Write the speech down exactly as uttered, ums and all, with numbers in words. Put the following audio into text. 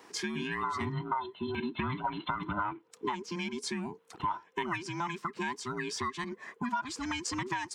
Two years in nineteen eighty-two, and raising money for cancer research, and we've obviously made some advances.